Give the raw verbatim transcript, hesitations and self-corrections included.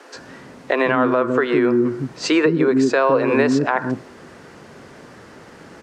and in our love for you, see that you excel in this act